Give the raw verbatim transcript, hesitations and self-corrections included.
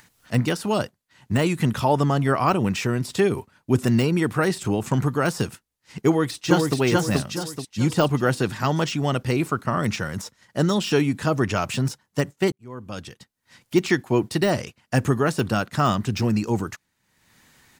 And guess what? Now you can call them on your auto insurance too with the Name Your Price tool from Progressive. It works just it works the way just it sounds. Just the, just you tell Progressive how much you want to pay for car insurance, and they'll show you coverage options that fit your budget. Get your quote today at Progressive dot com to join the over